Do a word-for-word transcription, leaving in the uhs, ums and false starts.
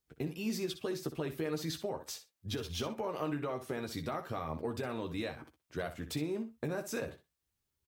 and easiest place to play fantasy sports. Just jump on underdog fantasy dot com or download the app, draft your team, and that's it.